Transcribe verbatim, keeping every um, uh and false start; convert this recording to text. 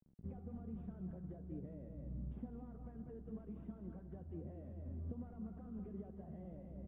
क्या तुम्हारी शान घट जाती है? शलवार पहनते हुए तुम्हारी शान घट जाती है, तुम्हारा मकाम गिर जाता है।